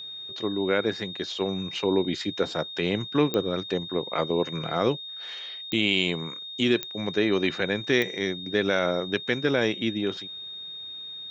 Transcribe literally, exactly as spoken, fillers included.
otros lugares en que son solo visitas a templos, ¿verdad? El templo adornado. Y, y de, como te digo, diferente, eh, de la, depende de la idiosincrasia